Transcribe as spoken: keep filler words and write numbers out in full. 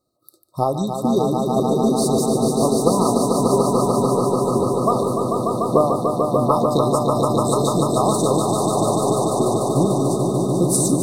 How do you create a belief system around life? Well, in my case, I also